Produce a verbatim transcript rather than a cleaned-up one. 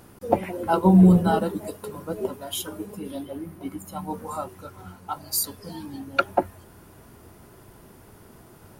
abo mu ntara bigatuma batabasha gutera nabo imbere cyangwa guhabwa amasoko n'iminara